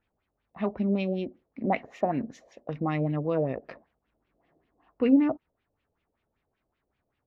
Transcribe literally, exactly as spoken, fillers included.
helping me make sense of my inner work. But you know,